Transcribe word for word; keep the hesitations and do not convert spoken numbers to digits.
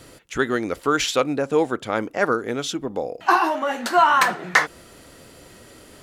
triggering the first sudden death overtime ever in a Super Bowl. Oh my God!